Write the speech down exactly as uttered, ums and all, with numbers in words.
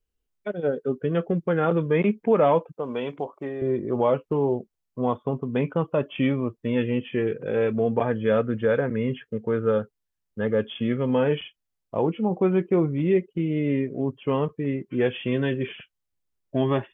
Cara, eu tenho acompanhado bem por alto também, porque eu acho um assunto bem cansativo, assim, a gente é bombardeado diariamente com coisa negativa, mas a última coisa que eu vi é que o Trump e a China, eles conversaram